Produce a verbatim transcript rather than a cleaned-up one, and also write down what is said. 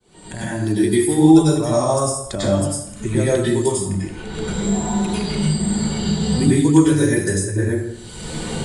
And before the class starts, we have to go something. We go to the head desk. The head